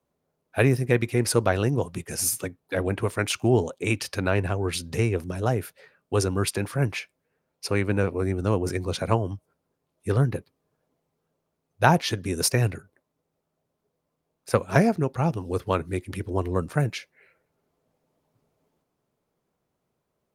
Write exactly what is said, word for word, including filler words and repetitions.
How do you think I became so bilingual? Because, like, I went to a French school, eight to nine hours a day of my life was immersed in French. So even though well, even though it was English at home, you learned it. That should be the standard. So I have no problem with wanting making people wanna learn French.